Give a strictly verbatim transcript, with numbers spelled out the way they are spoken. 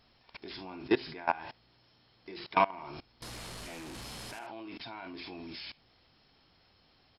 is when this guy is gone, and that only time is when we